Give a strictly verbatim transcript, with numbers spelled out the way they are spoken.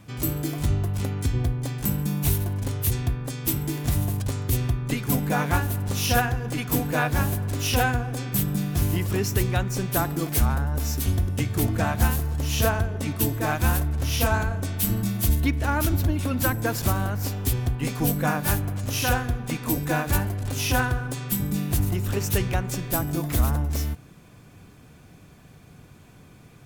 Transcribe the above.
Die Kukaracha, die Kukaracha, die frisst den ganzen Tag nur Gras. Die Kukaracha, die Kukaracha, gibt abends Milch und sagt, das war's. Die Kukaracha, die Kukaracha, die frisst den ganzen Tag nur Gras.